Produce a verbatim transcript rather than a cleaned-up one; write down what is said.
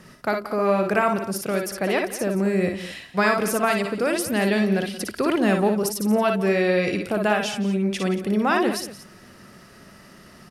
как э, грамотно строится коллекция. Мы, мое образование художественное, Алёнина архитектурное, в области моды и продаж мы ничего не понимали.